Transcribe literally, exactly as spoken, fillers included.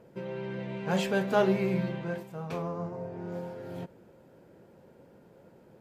aspetta libertà.